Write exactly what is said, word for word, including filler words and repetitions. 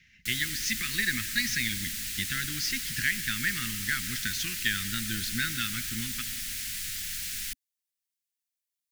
Et il a aussi parlé de Martin Saint-Louis, qui est un dossier qui traîne quand même en longueur. Moi, je t'assure qu'en dedans de deux semaines, avant que tout le monde parte